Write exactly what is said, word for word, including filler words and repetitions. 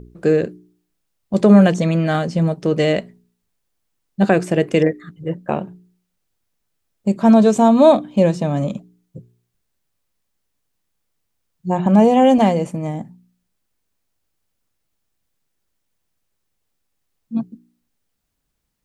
お友達みんな地元で仲良くされてる感じですか？で、彼女さんも広島に。いや、離れられないですね。